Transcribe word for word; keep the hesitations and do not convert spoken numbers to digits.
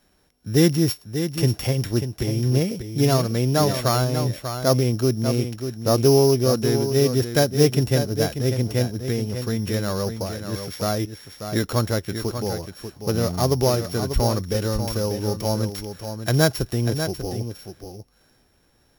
They're just they're just content with content being with there. Being you know what I mean? They'll yeah, train, they'll, train, they'll be in good nick, they'll, they'll do all they got to do, but they're just that, they're content with that. They're content with being a fringe N R L player, just to say you're a contracted footballer. But there are other blokes that are trying to better themselves all the time, and that's the thing with football.